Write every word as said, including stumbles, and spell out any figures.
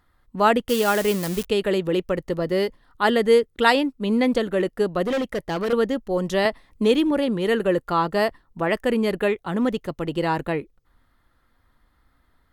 வாடிக்கையாளரின் நம்பிக்கைகளை வெளிப்படுத்துவது அல்லது கிளையன்ட் மின்னஞ்சல்களுக்கு பதிலளிக்கத் தவறுவது போன்ற நெறிமுறை மீறல்களுக்காக வழக்கறிஞர்கள் அனுமதிக்கப்படுகிறார்கள்.